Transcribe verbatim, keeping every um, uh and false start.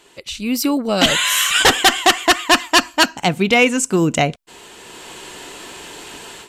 Use your words. Every day is a school day.